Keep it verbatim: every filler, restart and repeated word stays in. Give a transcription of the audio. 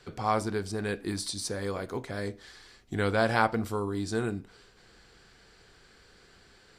The positives in it is to say like, okay, you know, that happened for a reason, and